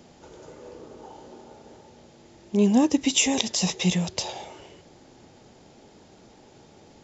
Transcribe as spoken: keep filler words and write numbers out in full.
не надо печалиться вперед